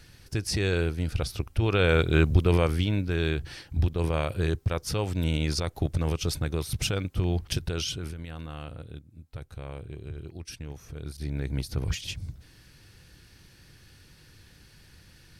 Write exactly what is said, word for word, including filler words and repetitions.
Inwestycje w infrastrukturę, budowa windy, budowa pracowni, zakup nowoczesnego sprzętu, czy też wymiana taka uczniów z innych miejscowości.